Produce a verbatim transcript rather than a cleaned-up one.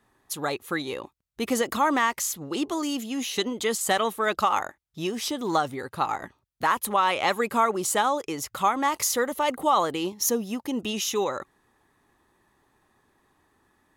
it's right for you. Because at CarMax, we believe you shouldn't just settle for a car. You should love your car. That's why every car we sell is CarMax certified quality, so you can be sure.